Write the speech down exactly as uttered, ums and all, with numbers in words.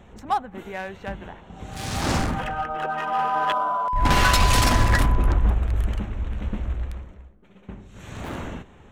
some other videos over there.